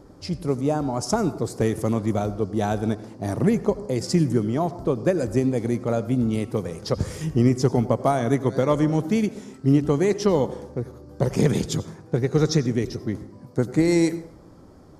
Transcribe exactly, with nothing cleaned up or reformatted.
Ci troviamo a Santo Stefano di Valdobbiadene, Enrico e Silvio Miotto dell'azienda agricola Vigneto Vecio. Inizio con papà Enrico per ovvi motivi. Vigneto Vecio, perché Vecio? Perché cosa c'è di Vecio qui? Perché